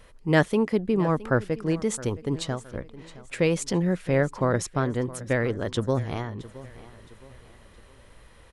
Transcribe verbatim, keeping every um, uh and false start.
Nothing could be more perfectly distinct than Chelford, traced in her fair correspondent's very legible hand.